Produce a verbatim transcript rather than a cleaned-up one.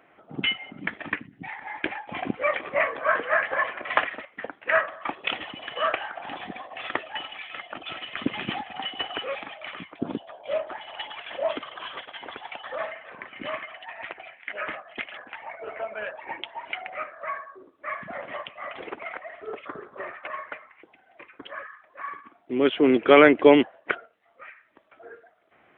Moest een kalm kom.